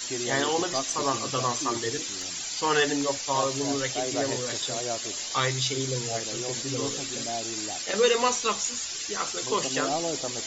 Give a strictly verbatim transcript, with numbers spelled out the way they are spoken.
Geri yani ona bir sadan adadan dedim. Sonra dedim yok pahalı bunun raketiyle mi uğraşacağım? Ayrı şeyiyle mi uğraşacağım? E böyle masrafsız aslında koşacağım.